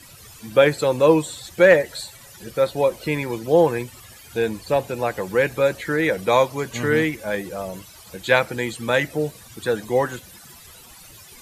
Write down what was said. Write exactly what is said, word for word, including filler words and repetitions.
based on those specs, if that's what Kenny was wanting, then something like a redbud tree, a dogwood tree, mm-hmm. a, um, a Japanese maple, which has gorgeous